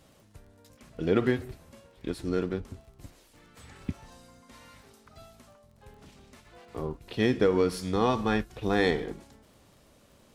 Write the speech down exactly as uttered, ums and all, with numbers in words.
A little bit. Just a little bit. Okay, that was not my plan.